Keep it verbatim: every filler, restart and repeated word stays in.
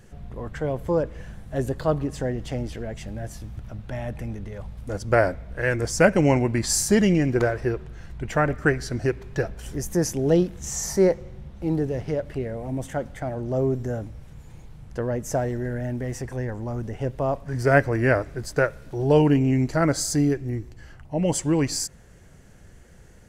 or trail foot as the club gets ready to change direction. That's a bad thing to do. That's bad. And the second one would be sitting into that hip to try to create some hip depth. It's this late sit into the hip here, almost try, trying to load the the right side of your rear end basically, or load the hip up. Exactly, yeah. It's that loading. You can kind of see it and you almost really